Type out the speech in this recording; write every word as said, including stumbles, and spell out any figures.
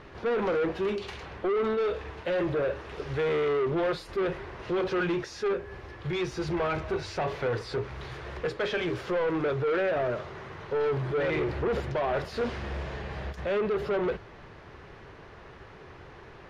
permanently all and the worst water leaks this smart suffers, especially from the rear of the roof bars and from